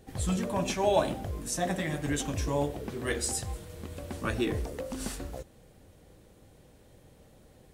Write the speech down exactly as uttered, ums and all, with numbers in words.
So you're controlling, the second thing you have to do is control the wrist, right here.